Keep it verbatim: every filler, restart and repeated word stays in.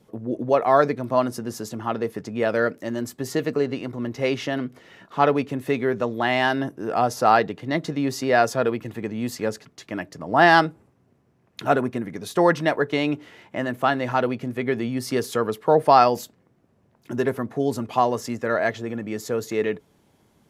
what are the components of the system, how do they fit together, and then specifically the implementation, how do we configure the LAN uh, side to connect to the U C S, how do we configure the U C S to connect to the LAN, how do we configure the storage networking, and then finally how do we configure the U C S service profiles, the different pools and policies that are actually going to be associated